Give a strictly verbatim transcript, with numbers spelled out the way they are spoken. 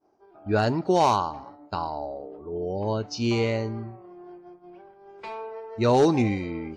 悬挂岛罗间。有女